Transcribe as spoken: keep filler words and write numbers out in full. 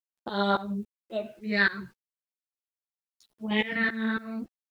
Um, but yeah, when um,